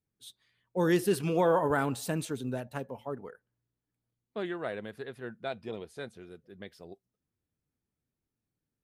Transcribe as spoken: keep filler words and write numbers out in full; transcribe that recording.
Or is this more around sensors and that type of hardware? Well, you're right. I mean, if, if they're not dealing with sensors, it, it makes a